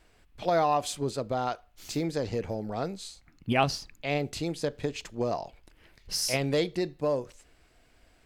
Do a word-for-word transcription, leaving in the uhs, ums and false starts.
playoffs was about teams that hit home runs. Yes. And teams that pitched well. And they did both.